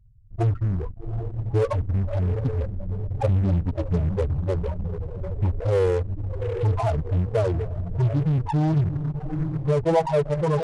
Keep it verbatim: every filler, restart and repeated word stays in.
บางทีอ่ะเราอาจจะมีความรู้สึกแบบกังวลอยู่กับมันแบบนี้แบบแต่พอมันผ่านพ้นไปอ่ะมันก็ดีขึ้นเราก็ว่าเขาเขาก็